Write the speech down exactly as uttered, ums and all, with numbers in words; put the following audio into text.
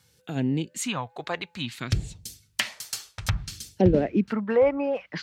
anni si occupa di P F A S. Allora, i problemi